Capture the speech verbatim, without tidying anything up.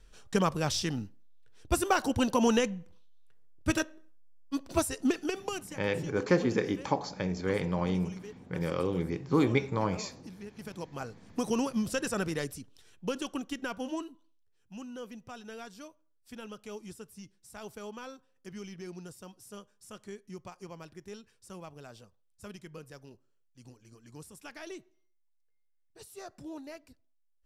que m'a raché. Parce que je ne comprends pas comment nèg peut-être And the catch is that it talks and it's very annoying when you're alone with it. So it makes noise. Il fait trop mal. Moi quand ça descend dans pays d'Haïti. Bandi qu'on kidnappe moun, moun nan vinn parler dans radio, finalement quand yo senti ça ou fait mal et puis on libère moun sans sans sans que yo pas yo pas maltraiter, sans ou pas prendre l'argent. Ça veut dire que bandi a gon li gon li gon li gon sens la kali. Monsieur pour un nèg